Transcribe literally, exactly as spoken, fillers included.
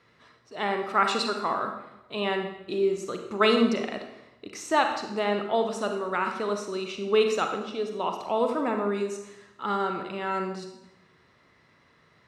and crashes her car and is like brain dead. Except then all of a sudden, miraculously, she wakes up and she has lost all of her memories, um, and